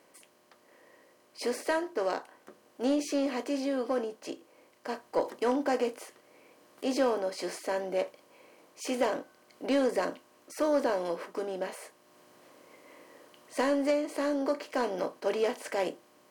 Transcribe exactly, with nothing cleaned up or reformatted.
出産とは妊娠はちじゅうごにちよんかげつ以上の出産で死産、流産、早産を含みます。産前産後期間の取り扱い